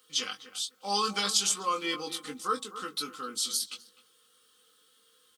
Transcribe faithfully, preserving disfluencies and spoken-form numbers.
jackers. All investors were unable to convert their cryptocurrencies to